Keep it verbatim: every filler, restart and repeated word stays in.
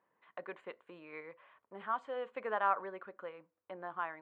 a good fit for you, and how to figure that out really quickly in the hiring